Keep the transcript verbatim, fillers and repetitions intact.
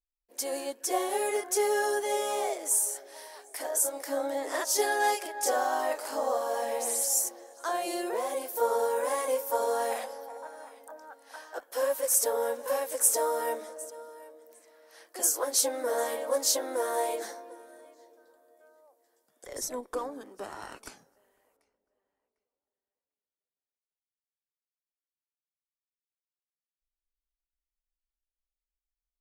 Do you dare to do this? Cause I'm coming at you like a dark horse. Are you ready for, ready for a perfect storm, perfect storm? Cause once you're mine, once you're mine, there's no going back.